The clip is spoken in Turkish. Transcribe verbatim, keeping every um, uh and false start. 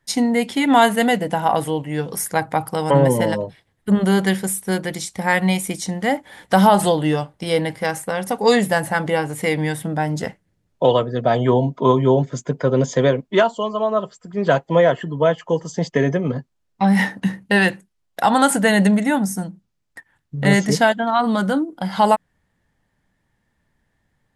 İçindeki malzeme de daha az oluyor ıslak baklavanın mesela. Aa, Fındığıdır, fıstığıdır işte her neyse içinde daha az oluyor diğerine kıyaslarsak. O yüzden sen biraz da sevmiyorsun bence. olabilir. Ben yoğun o yoğun fıstık tadını severim. Ya son zamanlarda fıstık deyince aklıma ya şu Dubai çikolatasını hiç denedin mi? Ay, evet. Ama nasıl denedim biliyor musun? Ee, Nasıl? dışarıdan almadım. Halam